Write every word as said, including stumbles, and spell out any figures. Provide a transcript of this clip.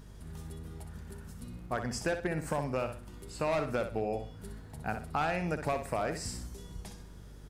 I can step in from the side of that ball and aim the club face